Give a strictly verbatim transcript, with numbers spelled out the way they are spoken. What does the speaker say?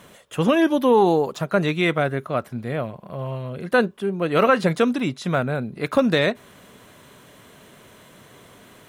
조선일보도 잠깐 얘기해봐야 될 것 같은데요. 어, 일단 좀 뭐 여러 가지 쟁점들이 있지만은 예컨대